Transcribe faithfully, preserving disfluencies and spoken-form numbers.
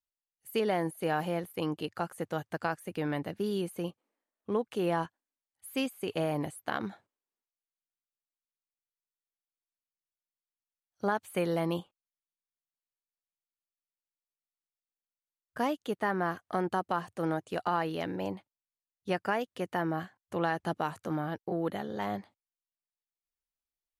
Silensio Helsinki kaksituhattakaksikymmentäviisi. Lukija Sissi Enestam. Lapsilleni. Kaikki tämä on tapahtunut jo aiemmin, ja kaikki tämä tulee tapahtumaan uudelleen.